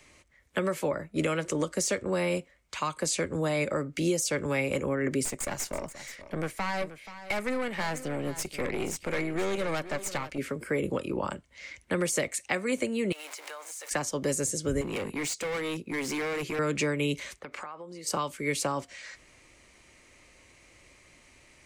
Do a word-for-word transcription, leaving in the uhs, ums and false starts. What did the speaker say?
Number four, you don't have to look a certain way, talk a certain way, or be a certain way in order to be successful. Number five, everyone has their own insecurities, but are you really going to let that stop you from creating what you want? Number six, everything you need to build a successful business is within you. Your story, your zero to hero journey, the problems you solve for yourself.